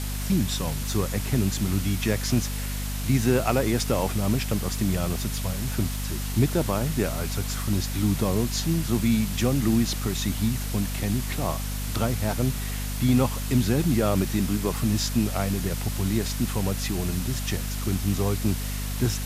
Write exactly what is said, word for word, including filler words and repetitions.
Theme-Song zur Erkennungsmelodie Jacksons. Diese allererste Aufnahme stammt aus dem Jahr neunzehnhundertzweiundfünfzig. Mit dabei der Altsaxophonist Lou Donaldson sowie John Lewis, Percy Heath und Kenny Clarke. Drei Herren, die noch im selben Jahr mit den Vibraphonisten eine der populärsten Formationen des Jazz gründen sollten. Das